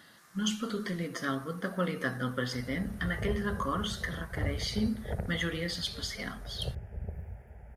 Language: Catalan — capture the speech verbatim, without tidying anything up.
No es pot utilitzar el vot de qualitat del president en aquells acords que requereixin majories especials.